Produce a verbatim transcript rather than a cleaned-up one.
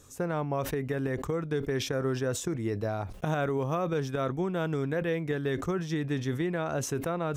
سنا مافی گل کرد پیش روژا سوریه ده. هروها بجداربونا نونرین گل کرد جی دجوینا استانا